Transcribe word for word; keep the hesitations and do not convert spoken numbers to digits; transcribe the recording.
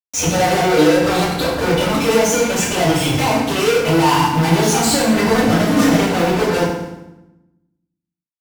Sin embargo, el proyecto lo que hemos querido hacer es clarificar que la mayor sanción recoge, por ejemplo,